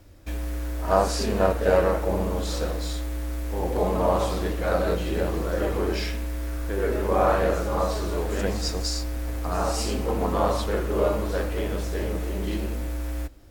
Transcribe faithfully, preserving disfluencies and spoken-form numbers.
assim na terra como nos céus. O pão nosso de cada dia nos dai hoje. Perdoai as nossas ofensas, assim como nós perdoamos a quem nos tem ofendido.